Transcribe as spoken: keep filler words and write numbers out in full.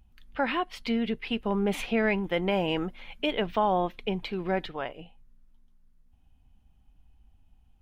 Perhaps due to people mishearing the name, it evolved into Rudgeway.